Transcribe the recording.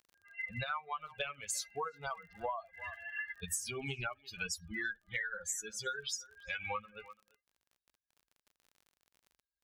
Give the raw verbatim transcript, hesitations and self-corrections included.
And now one of them is squirting out blood. It's zooming up to this weird pair of scissors, and one of the